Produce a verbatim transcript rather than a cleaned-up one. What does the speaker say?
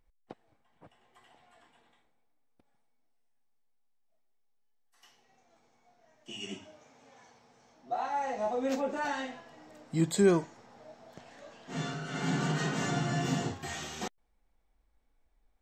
Bye. Have a beautiful time. You too.